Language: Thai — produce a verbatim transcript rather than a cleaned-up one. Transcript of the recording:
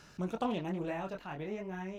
มันก็ต้องอย่างนั้นอยู่แล้วจะถ่ายไปได้ยังไง